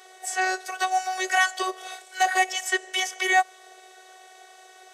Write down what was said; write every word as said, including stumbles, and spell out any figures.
трудовому мигранту находиться без перерыва.